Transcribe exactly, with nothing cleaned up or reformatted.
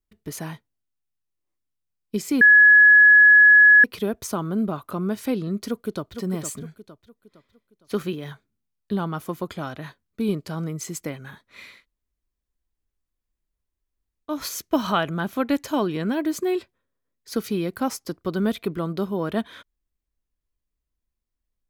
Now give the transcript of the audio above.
seg. I siden krøp sammen bak ham med fellen trukket opp til nesen. Sofie, la meg få forklare, begynte han insisterende. Å, spar meg for detaljene, er du snill. Sofie kastet på det mørkeblonde håret